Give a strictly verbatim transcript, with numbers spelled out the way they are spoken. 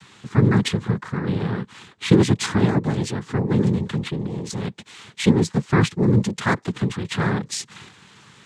for much of her career. She was a trailblazer for women in country music. She was the first woman to top the country charts.